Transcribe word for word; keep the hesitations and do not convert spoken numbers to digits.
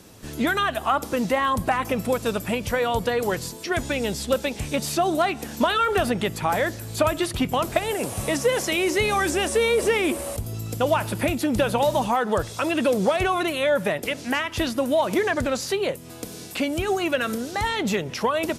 You're not up and down, back and forth to the paint tray all day where it's dripping and slipping. It's so light, my arm doesn't get tired, so I just keep on painting. Is this easy or is this easy? Now watch, the Paint Zoom does all the hard work. I'm gonna go right over the air vent. It matches the wall. You're never gonna see it. Can you even imagine trying to